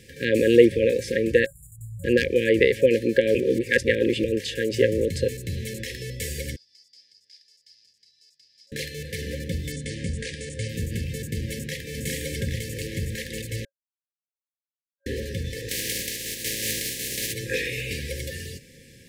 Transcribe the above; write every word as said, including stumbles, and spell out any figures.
um, and leave one at the same depth. And that way, that if one of them go, well, we can usually change the other one too.